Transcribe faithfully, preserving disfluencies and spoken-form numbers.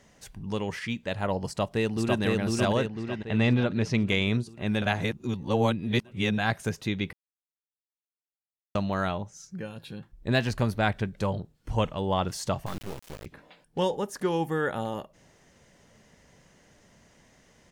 little sheet that had all the stuff they had looted, stuff and they, they were going to sell it, looted, and, and they ended up missing games, and then I wasn't getting access to because somewhere else. Gotcha. And that just comes back to don't put a lot of stuff onto a flake. Well, let's go over... Uh,